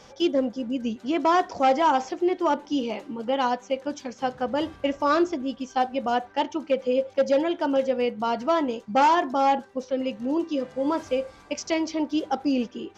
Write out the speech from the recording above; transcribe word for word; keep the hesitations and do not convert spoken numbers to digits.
की धमकी भी दी। ये बात ख्वाजा आसिफ ने तो अब की है, मगर आज से कुछ अर्सा कबल इरफान सिद्दीकी साहब ये बात कर चुके थे कि जनरल कमर जावेद बाजवा ने बार बार मुस्लिम लीग नून की हुकूमत से एक्सटेंशन की अपील की।